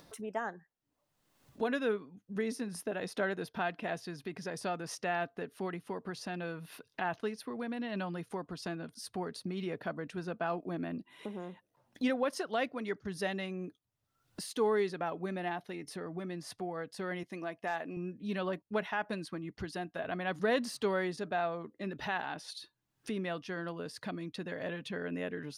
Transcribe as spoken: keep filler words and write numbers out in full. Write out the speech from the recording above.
to be done. One of the reasons that I started this podcast is because I saw the stat that forty-four percent of athletes were women and only four percent of sports media coverage was about women. Mm-hmm. You know, what's it like when you're presenting stories about women athletes or women's sports or anything like that? And, you know, like what happens when you present that? I mean, I've read stories about in the past female journalists coming to their editor and the editor's